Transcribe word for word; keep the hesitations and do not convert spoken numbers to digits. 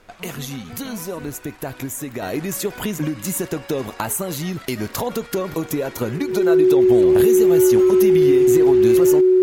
R J, deux heures de spectacle Sega et des surprises le dix-sept octobre à Saint-Gilles et le trente octobre au théâtre Luc Donat du Tampon. Réservation au T B I zéro deux soixante.